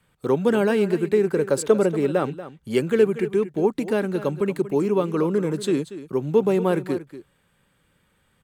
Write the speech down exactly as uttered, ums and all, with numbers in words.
ரொம்ப நாளா எங்ககிட்ட இருக்கற கஸ்டமருங்க எல்லாம் எங்கள விட்டுட்டு போட்டிக்காரங்க கம்பெனிக்கு போயிருவாங்களோன்னு நனைச்சு ரொம்ப பயமா இருக்கு.